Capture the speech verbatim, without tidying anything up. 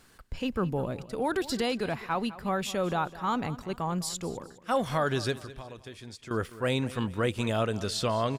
Paperboy. To order today, go to howie car show dot com and click on store. How hard is it for politicians to refrain from breaking out into song?